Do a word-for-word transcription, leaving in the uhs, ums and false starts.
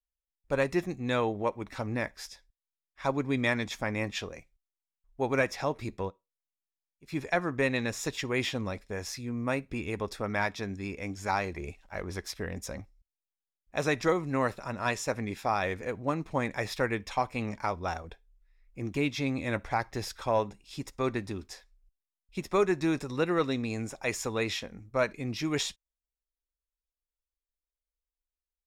But I didn't know what would come next. How would we manage financially? What would I tell people? If you've ever been in a situation like this, you might be able to imagine the anxiety I was experiencing. As I drove north on I seventy-five, at one point I started talking out loud, engaging in a practice called hitbodedut. Hitbodedut literally means isolation, but in Jewish